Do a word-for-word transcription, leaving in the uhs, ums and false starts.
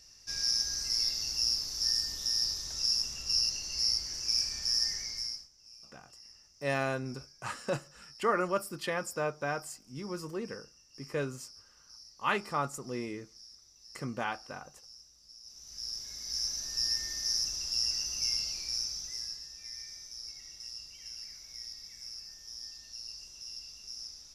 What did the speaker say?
That. And Jordan, what's the chance that that's you as a leader? Because I constantly combat that.